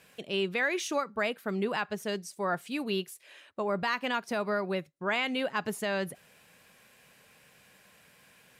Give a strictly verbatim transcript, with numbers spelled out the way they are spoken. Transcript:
A very short break from new episodes for a few weeks, but we're back in October with brand new episodes.